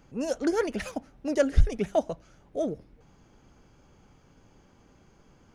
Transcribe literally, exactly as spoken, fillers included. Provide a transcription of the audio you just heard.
เงื้อเลื่อนอีกแล้วมึงจะเลื่อนอีกแล้วโอ้